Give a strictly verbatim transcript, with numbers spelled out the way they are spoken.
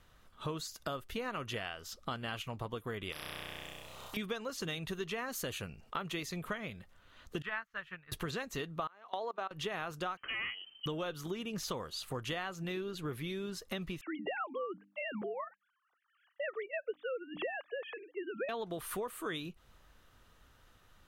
host of Piano Jazz on National Public Radio. You've been listening to The Jazz Session. I'm Jason Crane. The Jazz Session is presented by all about jazz dot com, the web's leading source for jazz news, reviews, M P three downloads, and more. Every episode of The Jazz Session is available for free